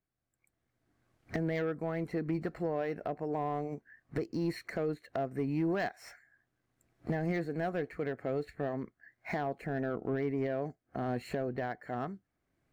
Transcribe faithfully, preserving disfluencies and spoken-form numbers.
and they were going to be deployed up along the east coast of the U S Now here's another Twitter post from Hal Turner Radio Show dot com.